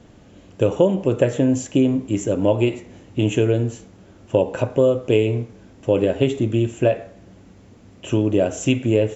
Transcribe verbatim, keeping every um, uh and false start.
The Home Protection Scheme is a mortgage insurance for couple paying for their H D B flat through their C P F